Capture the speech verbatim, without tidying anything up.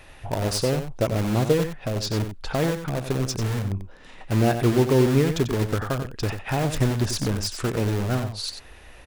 Also, that my mother has entire confidence in him, and that it will go near to break her heart to have him dismissed for anyone else.